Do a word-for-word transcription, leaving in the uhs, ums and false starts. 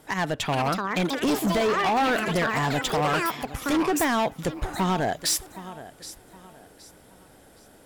avatar, avatar. and if they are their avatar, think about the products